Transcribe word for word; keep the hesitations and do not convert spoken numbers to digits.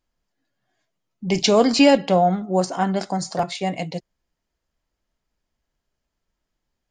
The Georgia Dome was under construction at the time.